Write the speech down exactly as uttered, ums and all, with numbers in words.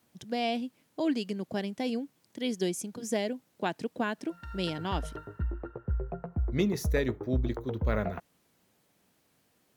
ponto b r ou ligue no quarenta e um, três dois cinco zero, quatro quatro seis nove. Ministério Público do Paraná.